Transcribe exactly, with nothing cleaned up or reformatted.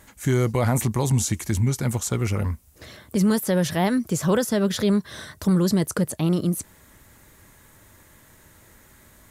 für Hansl-Blasmusik. Das musst du einfach selber schreiben. Das musst du selber schreiben, das hat er selber geschrieben. Darum losen wir jetzt kurz eine ins